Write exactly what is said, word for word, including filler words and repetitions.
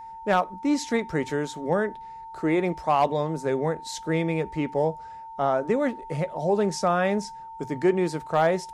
Now, these street preachers weren't creating problems. They weren't screaming at people. Uh, they were holding signs with the good news of Christ,